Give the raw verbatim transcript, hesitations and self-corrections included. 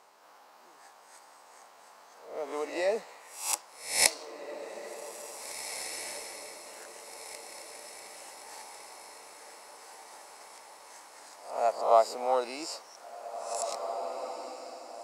Så, doe het again. I'll have to buy some more of these.